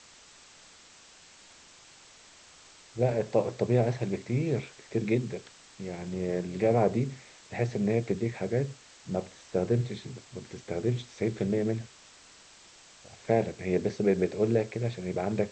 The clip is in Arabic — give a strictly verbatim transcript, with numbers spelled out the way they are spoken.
لا الط- الطبيعة أسهل بكتير كتير جدا. يعني الجامعة دي تحس إن هي بتديك حاجات ما بتستخدمش ما بتستخدمش تسعين في المية منها. فعلا هي بس بت- بتقول لك كده عشان يبقى عندك